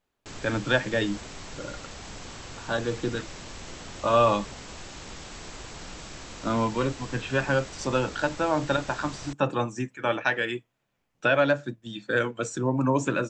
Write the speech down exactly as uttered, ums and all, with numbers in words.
كانت رايح جاي، حاجة كده. اه انا بقولك ما كانش فيها حاجة اقتصادية، خدت طبعا تلاتة خمسة ستة ترانزيت كده ولا حاجة، ايه الطيارة لفت بيه فاهم، بس المهم انه وصل